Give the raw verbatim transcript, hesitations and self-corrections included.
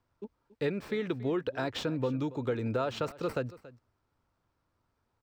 Enfield bolt action ಬಂದೂಕುಗಳಿಂದ ಶಸ್ತ್ರಸಜ್ಜಿತ